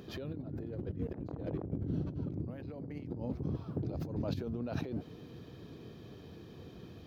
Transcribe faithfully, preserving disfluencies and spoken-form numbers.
en materia penitenciaria. No es lo mismo la formación de un agente